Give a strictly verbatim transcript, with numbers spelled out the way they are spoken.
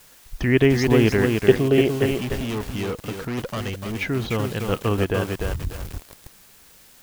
Three days, Three days later, later, Italy, Italy and Ethiopia agreed on a neutral zone in the Ogaden.